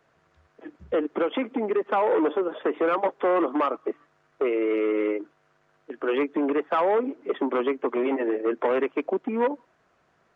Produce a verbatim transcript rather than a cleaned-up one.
El proyecto ingresa hoy, nosotros sesionamos todos los martes. Eh, el proyecto ingresa hoy, es un proyecto que viene desde el Poder Ejecutivo